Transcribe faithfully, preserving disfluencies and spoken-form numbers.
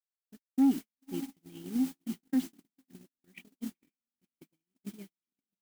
The point states the names and persons in the commercial entry of today and yesterday.